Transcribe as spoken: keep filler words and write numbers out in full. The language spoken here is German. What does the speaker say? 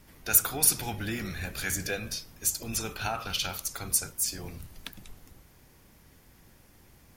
Das große Problem, Herr Präsident, ist unsere Partnerschaftskonzeption.